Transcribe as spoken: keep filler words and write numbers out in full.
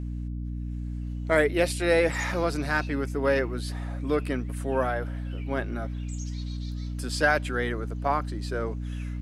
All right, yesterday I wasn't happy with the way it was looking before I went in a, to saturate it with epoxy, so